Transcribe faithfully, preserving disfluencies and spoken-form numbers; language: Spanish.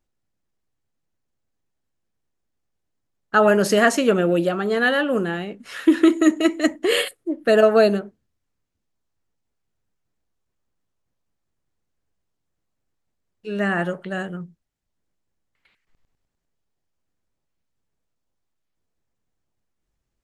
Ah, bueno, si es así, yo me voy ya mañana a la luna, ¿eh? Pero bueno, claro, claro.